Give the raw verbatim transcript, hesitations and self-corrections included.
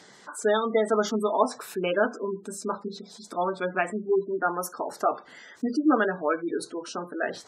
Und der ist aber schon so ausgeflattert und das macht mich richtig traurig, weil ich weiß nicht, wo ich ihn damals gekauft habe. Müsste ich mal meine Haul-Videos durchschauen vielleicht.